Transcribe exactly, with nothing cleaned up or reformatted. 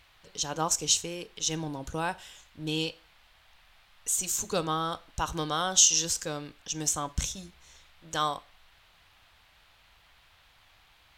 j'adore ce que je fais, j'aime mon emploi, mais c'est fou comment, par moments, je suis juste comme, je me sens pris dans